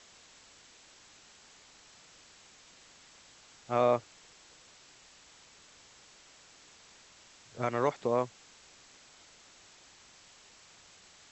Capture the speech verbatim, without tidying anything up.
اه انا روحته اه.